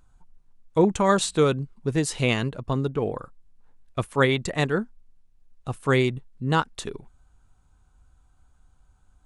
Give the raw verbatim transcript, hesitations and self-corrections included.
Otar stood with his hand upon the door, afraid to enter, afraid not to.